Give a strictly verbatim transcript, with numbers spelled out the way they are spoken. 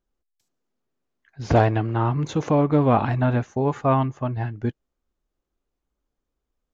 Seinem Namen zufolge war einer der Vorfahren von Herrn Bütt